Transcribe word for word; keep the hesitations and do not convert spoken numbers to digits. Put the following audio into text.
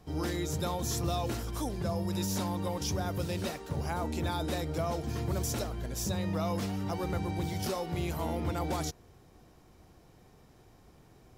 Breeze don't slow. Who know where this song gon' travel and echo? How can I let go when I'm stuck on the same road? I remember when you drove me home and I watched